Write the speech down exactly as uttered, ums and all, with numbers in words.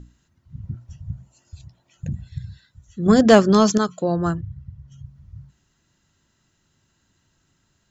Мы давно знакомы.